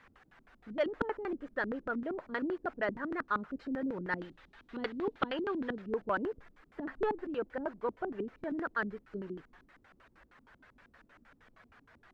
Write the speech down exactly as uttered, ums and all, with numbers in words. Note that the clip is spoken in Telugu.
జలపాతానికి సమీపంలో అనేక ప్రధాన ఆకర్షణలు ఉన్నాయి మరియు పైన ఉన్న వ్యూ పాయింట్ సహ్యాద్రి యొక్క గొప్ప వీక్షణను అందిస్తుంది.